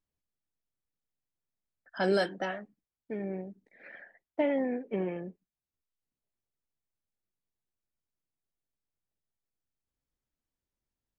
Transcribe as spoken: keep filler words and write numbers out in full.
很冷淡。嗯，但嗯